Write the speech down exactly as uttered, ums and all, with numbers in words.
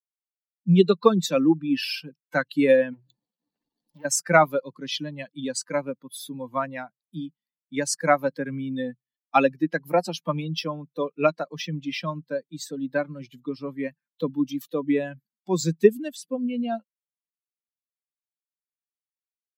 nie do końca lubisz takie jaskrawe określenia i jaskrawe podsumowania i jaskrawe terminy, ale gdy tak wracasz pamięcią, to lata osiemdziesiąte i Solidarność w Gorzowie to budzi w tobie pozytywne wspomnienia